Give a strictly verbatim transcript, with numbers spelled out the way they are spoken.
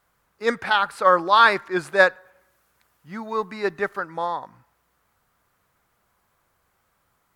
impacts our life is that you will be a different mom.